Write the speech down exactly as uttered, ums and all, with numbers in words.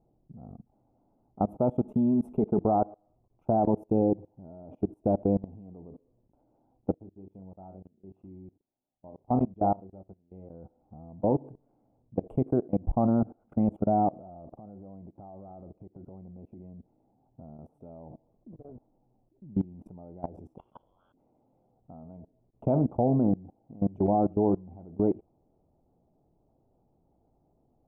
Uh, on special teams, kicker Brock Travelstead uh, should step in and handle the, the position without any issues. While the punting job is up in the air. Uh, both the kicker and punter transferred out. Uh, punter going to Colorado, the kicker going to Michigan. Uh, so, needing some other guys. Uh, then Kevin Coleman and Jawar Jordan have a great